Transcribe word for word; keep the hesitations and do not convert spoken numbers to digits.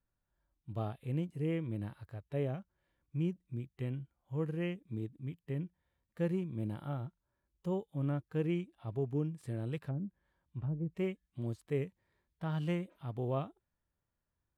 ᱵᱟ ᱮᱱᱮᱡ ᱨᱮ ᱢᱮᱱᱟᱜ ᱟᱠᱟᱫ ᱛᱟᱭᱟ ᱢᱤᱫ ᱢᱤᱫᱴᱮᱱ ᱦᱚᱲᱨᱮ ᱢᱤᱫ ᱢᱤᱫᱴᱮᱱ ᱠᱟᱹᱨᱤ ᱢᱮᱱᱟᱜᱼᱟ ᱛᱚ ᱚᱱᱟ ᱠᱟᱹᱨᱤ ᱟᱵᱚᱵᱚᱱ ᱥᱮᱬᱟ ᱞᱮᱠᱷᱟᱱ ᱵᱷᱟᱜᱤᱛᱮ ᱢᱚᱸᱡᱽᱛᱮ ᱛᱟᱦᱞᱮ ᱟᱵᱚᱣᱟᱜ